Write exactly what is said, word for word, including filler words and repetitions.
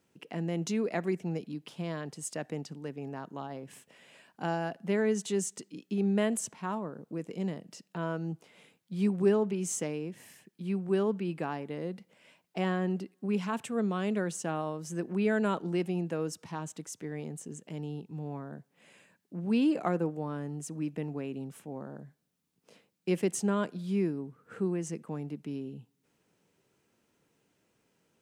and then do everything that you can to step into living that life. Uh, there is just immense power within it. Um, you will be safe. You will be guided. And we have to remind ourselves that we are not living those past experiences anymore. We are the ones we've been waiting for. If it's not you, who is it going to be?